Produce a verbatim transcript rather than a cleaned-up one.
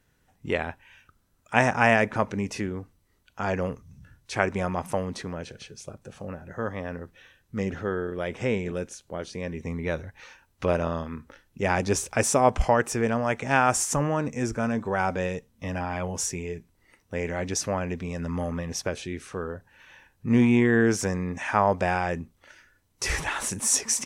Yeah. I I had company too. I don't try to be on my phone too much. I just left the phone out of her hand or made her like, hey, let's watch the Andy thing together. But um, yeah, I just I saw parts of it. I'm like, ah, someone is gonna grab it, and I will see it later. I just wanted to be in the moment, especially for New Year's and how bad two thousand sixteen